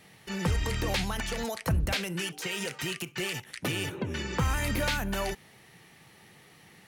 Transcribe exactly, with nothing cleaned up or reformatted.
누구도 만족 못한다면 이제 어디게 돼? Yeah. I ain't got no